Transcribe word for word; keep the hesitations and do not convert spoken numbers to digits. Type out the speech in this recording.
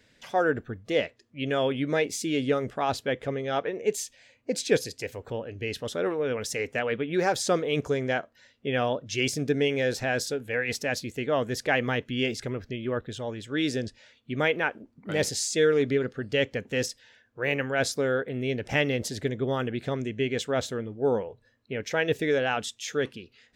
it's harder to predict. You know, you might see a young prospect coming up, and it's it's just as difficult in baseball. So I don't really want to say it that way, but you have some inkling that, you know, Jason Dominguez has some various stats. You think, oh, this guy might be it. He's coming up with New York because of all these reasons. You might not right. necessarily be able to predict that this random wrestler in the independents is going to go on to become the biggest wrestler in the world. You know, trying to figure that out is tricky.